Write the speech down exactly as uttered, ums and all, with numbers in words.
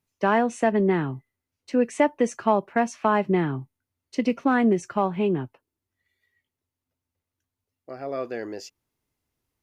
dial seven now. To accept this call, press five now. To decline this call, hang up. Well, hello there, Miss